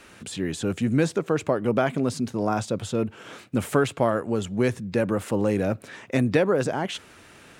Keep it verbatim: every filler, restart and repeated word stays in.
series. So if you've missed the first part, go back and listen to the last episode. The first part was with Deborah Fileta, and Deborah is actually